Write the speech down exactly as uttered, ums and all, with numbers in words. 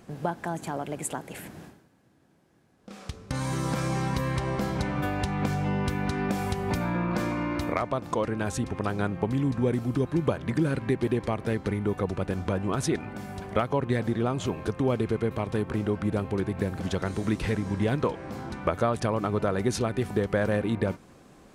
bakal calon legislatif. Rapat koordinasi pemenangan pemilu dua ribu dua puluh empat digelar D P D Partai Perindo Kabupaten Banyuasin. Rakor dihadiri langsung Ketua D P P Partai Perindo Bidang Politik dan Kebijakan Publik Heri Budianto, bakal calon anggota legislatif D P R R I dan